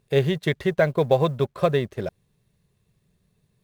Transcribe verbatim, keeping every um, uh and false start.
ଏହି ଚିଠି ତାଙ୍କୁ ବହୁତ୍ ଦୁଃଖ ଦେଇଥିଲା ।